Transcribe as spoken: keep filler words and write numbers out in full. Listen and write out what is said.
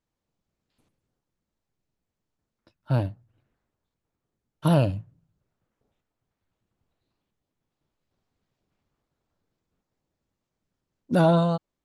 はい。はい。ああ。